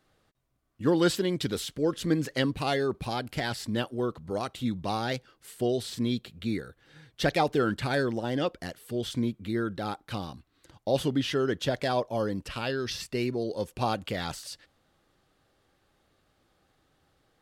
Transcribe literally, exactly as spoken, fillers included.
You're listening to the Sportsman's Empire Podcast Network, brought to you by Full Sneak Gear. Check out their entire lineup at full sneak gear dot com. Also be sure to check out our entire stable of podcasts